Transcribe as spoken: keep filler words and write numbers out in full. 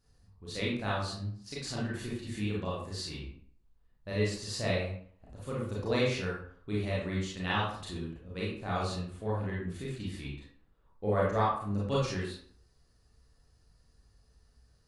was eight thousand six hundred fifty feet above the sea. That is to say, at the foot of the glacier, we had reached an altitude of eight thousand four hundred fifty feet, or a drop from the butcher's